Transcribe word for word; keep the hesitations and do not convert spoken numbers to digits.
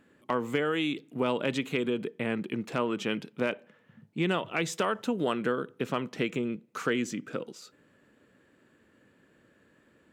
are very well educated and intelligent that, you know, I start to wonder if I'm taking crazy pills.